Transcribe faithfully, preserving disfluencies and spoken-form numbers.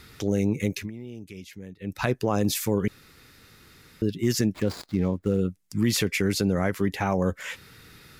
and community engagement and pipelines for it isn't just, you know, the researchers in their ivory tower